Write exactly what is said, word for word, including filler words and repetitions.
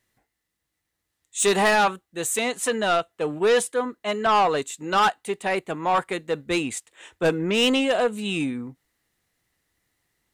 should have the sense enough, the wisdom and knowledge not to take the mark of the beast. But many of you